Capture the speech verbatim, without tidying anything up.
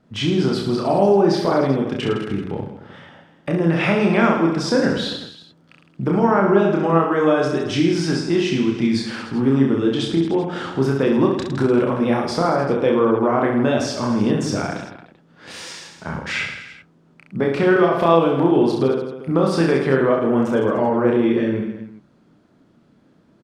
Jesus was always fighting with the church people and then hanging out with the sinners. The more I read, the more I realized that Jesus' issue with these really religious people was that they looked good on the outside, but they were a rotting mess on the inside. Ouch. They cared about following rules, but mostly they cared about the ones they were already in